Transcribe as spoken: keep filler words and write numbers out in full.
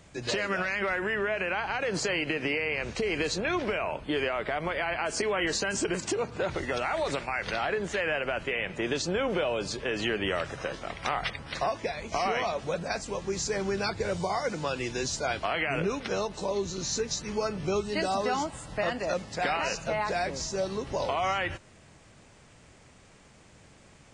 Chairman Rango, I reread it. I, I didn't say you did the A M T. This new bill, you're the, okay, I, I see why you're sensitive to it, though, because that wasn't my bill. I didn't say that about the A M T. This new bill is, is you're the architect of. All right. Okay, All sure. Right. Well, that's what we say. We're not going to borrow the money this time. I got the it. The new bill closes sixty-one billion dollars Just don't spend of, it. of tax, of tax uh, loophole. All right.